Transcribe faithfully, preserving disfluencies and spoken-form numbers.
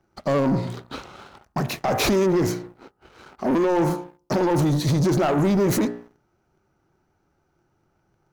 Um, my, our king is, I don't know if, I don't know if he's, he's just not reading for you.